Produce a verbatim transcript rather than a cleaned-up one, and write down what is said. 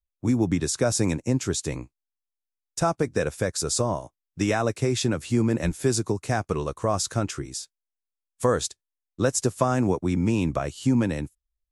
we will be discussing an interesting topic that affects us all: the allocation of human and physical capital across countries. First, let's define what we mean by human and